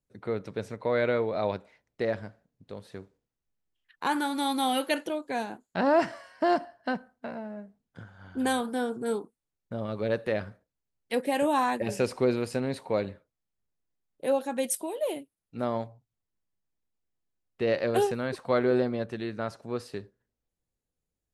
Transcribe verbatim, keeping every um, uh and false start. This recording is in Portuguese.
Eu tô pensando qual era a ordem. Terra, então seu. Ah, não, não, não, eu quero trocar. Ah! Não, não, não. Não, agora é terra. Eu quero água. Essas coisas você não escolhe. Eu acabei de escolher. Não. Te- é, Ah, Você não escolhe o elemento, ele nasce com você.